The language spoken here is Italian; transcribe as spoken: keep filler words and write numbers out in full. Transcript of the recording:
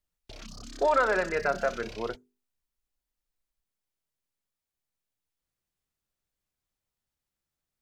Una delle mie tante avventure.